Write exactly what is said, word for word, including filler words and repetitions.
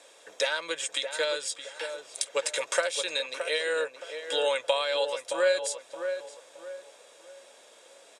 damaged because with the compression and the air blowing by all the threads,